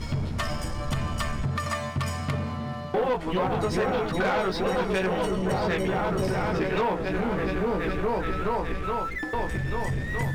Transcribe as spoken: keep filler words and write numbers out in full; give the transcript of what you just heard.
Novo, novo, tô saindo do claro, se não prefere um semi. De novo, de novo, de novo, de novo, de novo, de novo, de novo, de novo.